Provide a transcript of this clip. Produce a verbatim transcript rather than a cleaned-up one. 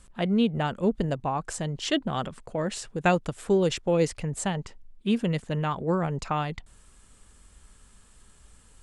I need not open the box, and should not, of course, without the foolish boy's consent, even if the knot were untied.